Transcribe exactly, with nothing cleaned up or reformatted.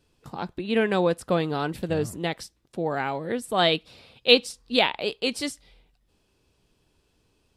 clock, but you don't know what's going on for those yeah. next four hours. Like, it's, yeah, it, it's just,